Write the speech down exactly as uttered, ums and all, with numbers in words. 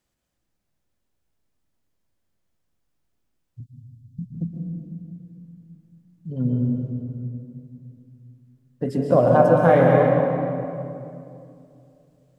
Ừm, Thế chứng tỏ là hát rất hay đúng không?